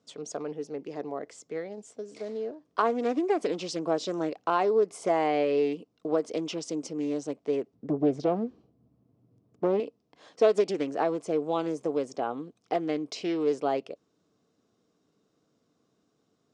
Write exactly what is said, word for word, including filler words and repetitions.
from someone who's maybe had more experiences than you? I mean, I think that's an interesting question. Like, I would say what's interesting to me is like the, the wisdom, right? So I'd say two things. I would say one is the wisdom, and then two is like